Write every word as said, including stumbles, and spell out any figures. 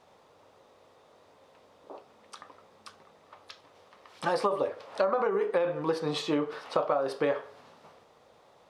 It's lovely. I remember um, listening to you talk about this beer.